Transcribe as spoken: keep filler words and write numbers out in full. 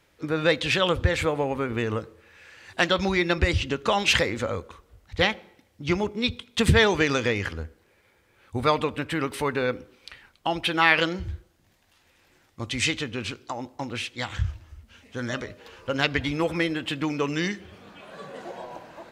We weten zelf best wel wat we willen. En dat moet je een beetje de kans geven ook. Hè? Je moet niet te veel willen regelen. Hoewel dat natuurlijk voor de ambtenaren... Want die zitten dus anders... Ja, dan hebben, dan hebben die nog minder te doen dan nu.